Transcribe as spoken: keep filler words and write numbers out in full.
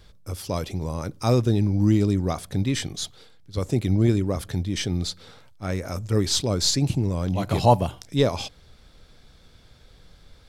a floating line other than in really rough conditions. Because I think in really rough conditions, a, a very slow sinking line... Like a get, hover. Yeah.